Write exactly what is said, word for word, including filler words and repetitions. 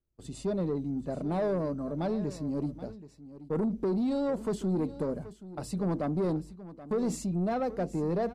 en el internado normal de señoritas. Por un periodo fue su directora, así como también fue designada catedrática